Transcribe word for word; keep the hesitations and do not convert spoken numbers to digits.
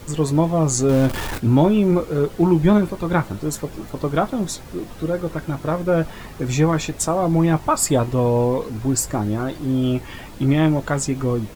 rozmowa z moim ulubionym fotografem. To jest fotografem, z którego tak naprawdę wzięła się cała moja pasja do błyskania i, i miałem okazję go